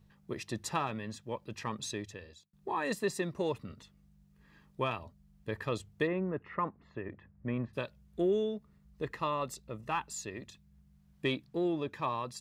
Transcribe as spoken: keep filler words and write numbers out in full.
which determines what the trump suit is. Why is this important? Well, because being the trump suit means that all the cards of that suit beat all the cards